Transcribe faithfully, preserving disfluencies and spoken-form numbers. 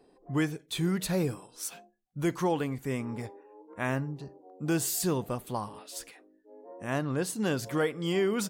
with two tails, the crawling thing, and the silver flask. And listeners, great news!